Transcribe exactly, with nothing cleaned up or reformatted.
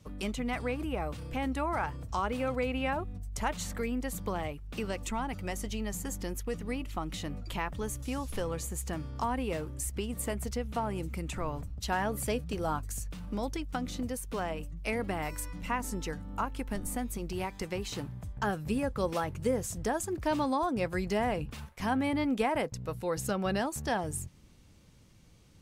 internet radio, Pandora, audio radio, touchscreen display, electronic messaging assistance with read function, capless fuel filler system, audio, speed-sensitive volume control, child safety locks, multifunction display, airbags, passenger, occupant sensing deactivation. A vehicle like this doesn't come along every day. Come in and get it before someone else does.